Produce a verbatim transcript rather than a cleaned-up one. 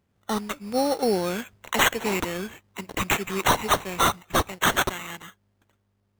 Um, more ore, excavators, and contributes his version of Spencer's Diana.